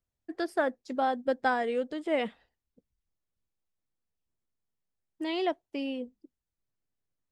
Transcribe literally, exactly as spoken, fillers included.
तो सच बात बता रही हूँ तुझे। नहीं लगती।